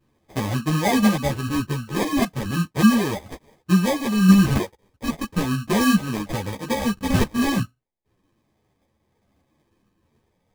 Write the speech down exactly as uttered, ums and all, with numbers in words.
Time for learning about the use of brain activity in the U S. We regularly use it just to play games with each other.